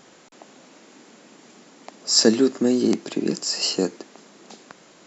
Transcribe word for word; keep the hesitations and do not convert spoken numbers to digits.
салют моей привет сосед